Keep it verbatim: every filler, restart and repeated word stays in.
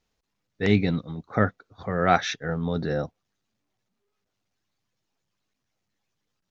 B'éigean an Corc a chur ar ais ar an modéal.